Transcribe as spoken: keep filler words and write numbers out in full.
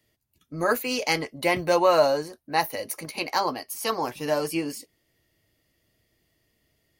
Murphy and Denboeur's methods contain elements similar to those used